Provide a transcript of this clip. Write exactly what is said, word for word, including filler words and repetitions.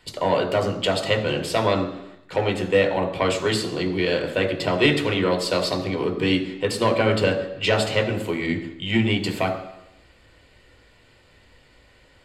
oh, it doesn't just happen. And someone commented that on a post recently where if they could tell their twenty-year-old self something, it would be, it's not going to just happen for you. You need to fuck